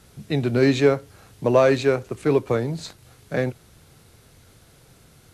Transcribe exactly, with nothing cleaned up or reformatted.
Indonesia, Malaysia, the Philippines, and